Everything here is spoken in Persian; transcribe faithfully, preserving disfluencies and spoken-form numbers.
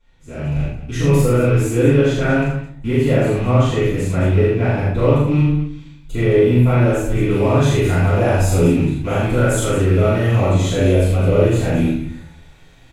ایشون استادان بسیاری داشتن. یکی از اونها شیخ اسماعیل ابن حداد بود که این فرد از پیروان شیخ احمد احصایی بود و همینطور از شاگردان حاجی شریعت مدار کبیر.